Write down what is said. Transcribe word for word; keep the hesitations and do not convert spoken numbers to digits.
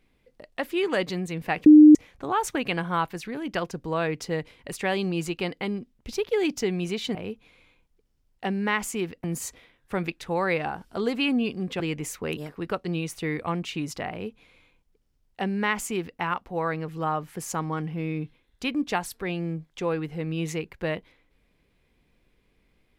A few legends, in fact. The last week and a half has really dealt a blow to Australian music and, and particularly to musicians. A massive from Victoria. Olivia Newton-John this week. Yep. We got the news through on Tuesday. A massive outpouring of love for someone who didn't just bring joy with her music, but